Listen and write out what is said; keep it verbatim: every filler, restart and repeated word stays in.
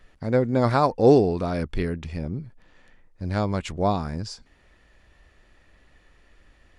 I don't know how old I appeared to him, and how much wise.